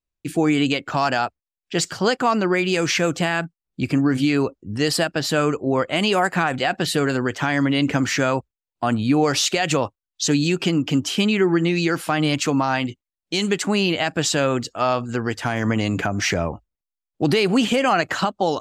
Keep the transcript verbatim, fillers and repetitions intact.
for you to get caught up. Just click on the radio show tab. You can review this episode or any archived episode of the Retirement Income Show on your schedule so you can continue to renew your financial mind in between episodes of the Retirement Income Show. Well, Dave, we hit on a couple